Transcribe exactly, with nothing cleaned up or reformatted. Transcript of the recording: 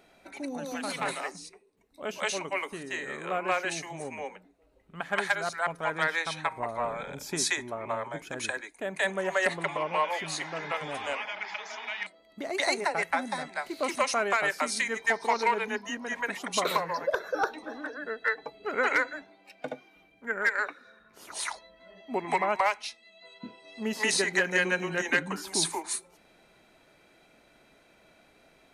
واش نقول لك اختي الله لا شوف مؤمن ما حرجت لعبت عليه شحال من مره نسيت والله ما نكذبش عليك كان ما يحكم البالون اقسم بالله باي طريقه كيفاش الطريقه سيدي ديال الكونترول انا ديما ما نحسبش البالون مول الماتش ميسي قال لنا نولي ناكل الصفوف